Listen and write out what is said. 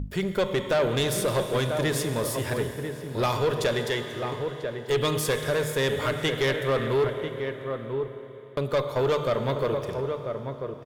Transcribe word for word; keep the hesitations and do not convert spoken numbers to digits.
ଫିଙ୍କ ପିତା ଉଣେଇଶଶହ ପଇଁତିରିଶ ମସିହାରେ ଲାହୋର ଚାଲି ଯାଇଥିଲେ ଏବଂ ସେଠାରେ ସେ ଭାଟି ଗେଟ୍ର ନୂର ଙ୍କ କ୍ଷୌର କର୍ମ କରୁଥିଲେ।